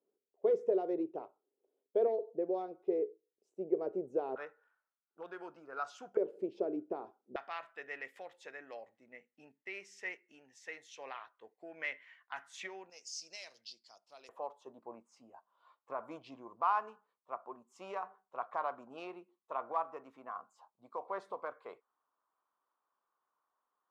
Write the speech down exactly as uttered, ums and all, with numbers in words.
Questa è la verità. Però devo anche stigmatizzare, lo devo dire, la superficialità da parte delle forze dell'ordine, intese in senso lato, come azione sinergica tra le forze di polizia, tra vigili urbani, tra polizia, tra carabinieri, tra guardia di finanza. Dico questo perché